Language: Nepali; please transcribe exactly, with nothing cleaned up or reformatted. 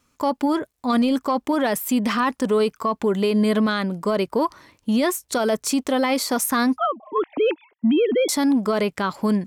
कपुर, अनिल कपुर र सिद्धार्थ रोय कपुरले निर्माण गरेको यस चलचित्रलाई शशाङ्क निर्देशन गरेका हुन्।